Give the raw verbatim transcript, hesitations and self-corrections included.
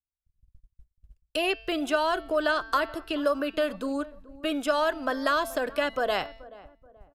एह् पिंजौर कोला अट्ठ किलोमीटर दूर पिंजौर मल्लाह् सड़कै पर ऐ।